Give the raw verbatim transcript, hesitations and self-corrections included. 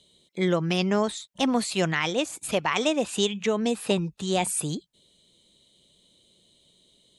lo menos emocionales. ¿Se vale decir yo me sentí así?